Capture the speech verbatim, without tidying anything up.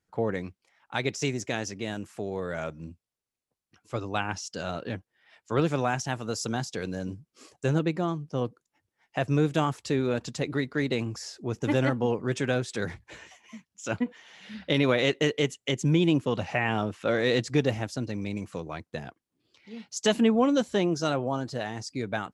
recording, I get to see these guys again for um, for the last uh, for really for the last half of the semester, and then then they'll be gone. They'll have moved off to uh, to take Greek readings with the venerable Richard Oster. So anyway, it, it, it's it's meaningful to have, or it's good to have something meaningful like that. Yeah. Stephanie, one of the things that I wanted to ask you about